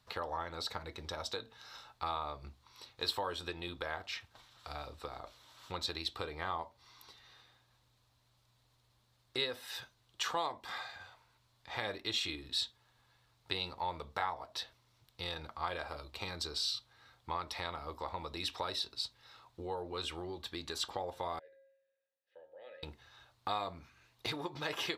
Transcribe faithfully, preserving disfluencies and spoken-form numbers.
Carolina's kind of contested. Um, as far as the new batch of uh, ones that he's putting out, if Trump had issues being on the ballot in Idaho, Kansas, Montana, Oklahoma, these places, or was ruled to be disqualified from running, um, it would make it